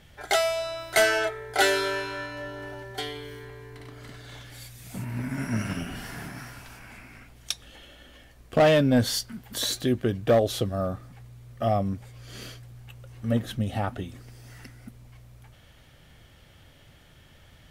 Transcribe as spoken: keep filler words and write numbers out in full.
Playing this stupid dulcimer um, makes me happy.